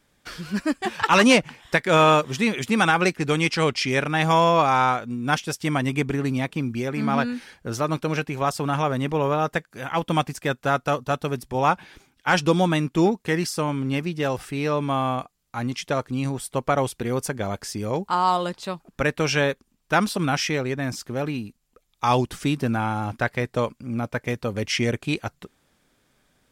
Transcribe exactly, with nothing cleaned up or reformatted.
Ale nie, tak uh, vždy, vždy ma navliekli do niečoho čierneho a našťastie ma negebrili nejakým bielým, mm-hmm. ale vzhľadom k tomu, že tých vlasov na hlave nebolo veľa, tak automaticky tá, tá, táto vec bola. Až do momentu, kedy som nevidel film a nečítal knihu Stoparov sprievodca galaxiou. Ale čo? Pretože tam som našiel jeden skvelý outfit na takéto, na takéto večierky a to,